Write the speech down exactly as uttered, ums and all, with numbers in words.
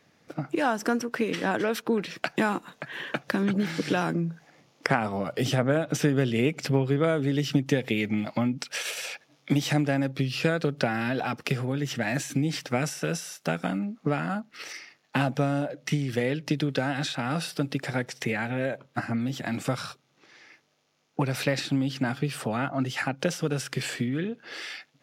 Ja, ist ganz okay. Ja, läuft gut. Ja, kann mich nicht beklagen. Caro, ich habe so überlegt, worüber will ich mit dir reden? Und mich haben deine Bücher total abgeholt. Ich weiß nicht, was es daran war, aber die Welt, die du da erschaffst und die Charaktere haben mich einfach oder flashen mich nach wie vor. Und ich hatte so das Gefühl,